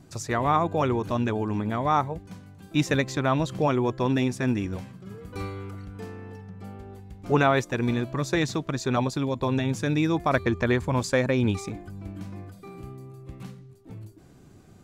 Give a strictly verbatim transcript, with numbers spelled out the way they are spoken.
hacia abajo con el botón de volumen abajo y seleccionamos con el botón de encendido. Una vez termine el proceso, presionamos el botón de encendido para que el teléfono se reinicie.